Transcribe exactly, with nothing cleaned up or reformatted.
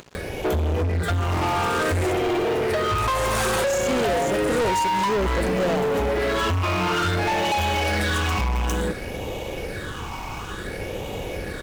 Все, закройся, Джокер,